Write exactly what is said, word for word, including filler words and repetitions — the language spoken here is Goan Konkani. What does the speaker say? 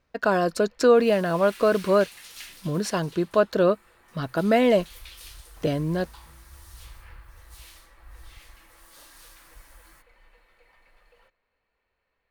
काळाचो चड येणावळ कर भर म्हूण सांगपी पत्र म्हाका मेळ्ळें तेन्ना